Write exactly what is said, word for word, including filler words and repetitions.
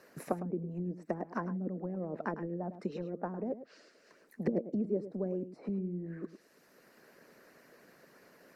finding news that I'm not aware of, I'd love to hear about it. The easiest way to